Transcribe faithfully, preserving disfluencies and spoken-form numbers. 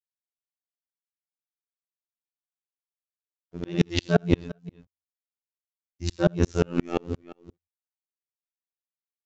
Böyle dişler dişler ısırıyor.